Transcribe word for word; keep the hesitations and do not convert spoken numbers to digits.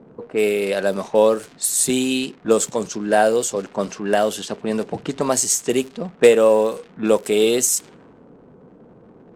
Que a lo mejor sí los consulados o el consulado se está poniendo un poquito más estricto, pero lo que es